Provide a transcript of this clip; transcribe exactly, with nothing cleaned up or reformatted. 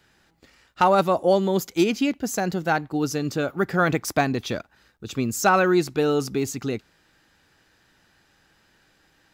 However, almost eighty-eight percent of that goes into recurrent expenditure, which means salaries, bills, basically